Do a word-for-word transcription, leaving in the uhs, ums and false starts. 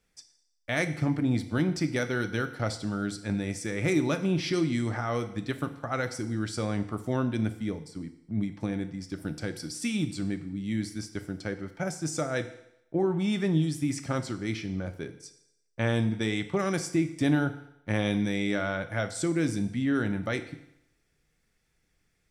Ag companies bring together their customers and they say, hey, let me show you how the different products that we were selling performed in the field. So we, we planted these different types of seeds, or maybe we used this different type of pesticide, or we even use these conservation methods. And they put on a steak dinner and they uh, have sodas and beer and invite people